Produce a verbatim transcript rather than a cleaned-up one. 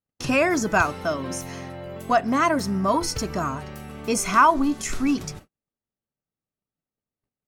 cares about those. What matters most to God is how we treat